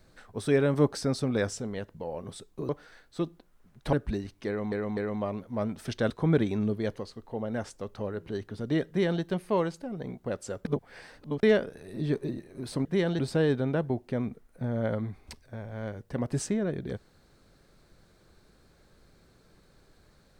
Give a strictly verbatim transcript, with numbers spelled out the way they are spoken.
Och så är det en vuxen som läser med ett barn. Och så, och så tar repliker och mer och mer. Och man, man förställt kommer in och vet vad som ska komma nästa och tar repliker. Så det, det är en liten föreställning på ett sätt. Då, då det, som det är en, du säger, den där boken eh, eh, tematiserar ju det.